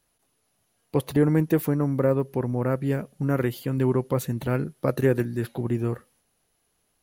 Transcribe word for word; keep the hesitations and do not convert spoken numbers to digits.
Posteriormente fue nombrado por Moravia, una región de Europa central, patria del descubridor.